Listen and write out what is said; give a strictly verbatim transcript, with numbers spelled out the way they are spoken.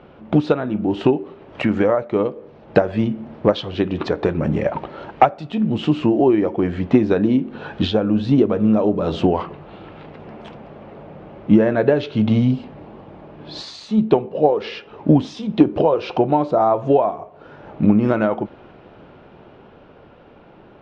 Poussana liboso, tu verras que ta vie va changer d'une certaine manière. Attitude mususu oyo ya ko éviter zali jalousie ya baninga obazwa. Il y a un adage qui dit si ton proche ou si tes proches commencent à avoir muninga na